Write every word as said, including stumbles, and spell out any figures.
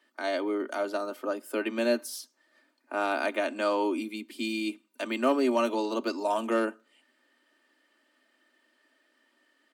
I we were, I was on there for like thirty minutes. Uh, I got no E V P. I mean, normally you want to go a little bit longer.